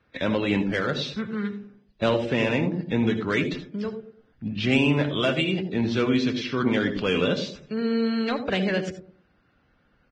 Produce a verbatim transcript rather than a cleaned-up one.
Emily in Paris. Mm-mm. Elle Fanning in The Great. Nope. Jane Levy in Zoe's Extraordinary Playlist. Mm, nope, but I hear that's